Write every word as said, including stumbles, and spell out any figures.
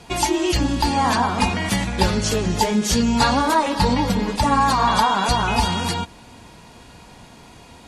情调，用钱真情买不到。